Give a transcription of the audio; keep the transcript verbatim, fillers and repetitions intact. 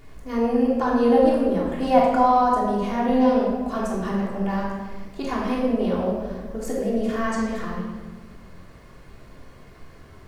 งั้นตอนนี้เรื่องที่คุณเหมียวเครียดก็จะมีแค่เรื่องความสัมพันธ์กับคนรักที่ทำให้คุณเหมียวรู้สึกไม่มีค่าใช่ไหมคะ